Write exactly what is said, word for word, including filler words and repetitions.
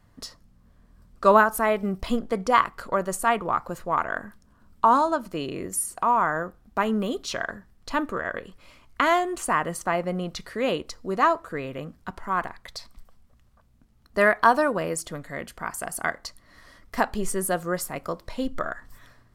Go outside and paint the deck or the sidewalk with water. All of these are, by nature, temporary and satisfy the need to create without creating a product. There are other ways to encourage process art. Cut pieces of recycled paper.